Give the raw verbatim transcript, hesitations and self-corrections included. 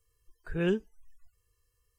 kød